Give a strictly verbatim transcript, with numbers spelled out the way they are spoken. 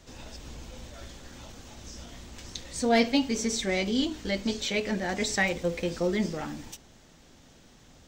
So I think this is ready. Let me check on the other side. Okay, golden brown.